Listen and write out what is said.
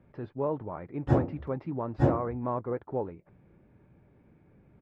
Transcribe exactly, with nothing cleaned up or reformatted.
Worldwide in twenty twenty-one, starring Margaret Qualley.